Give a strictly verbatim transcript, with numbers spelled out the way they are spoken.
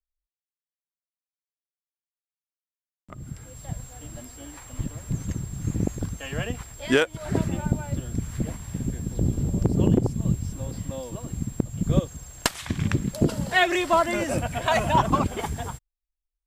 Okay, you ready? Yep. Slowly, slowly, slow, slow. Slowly. Okay. Go. Everybody is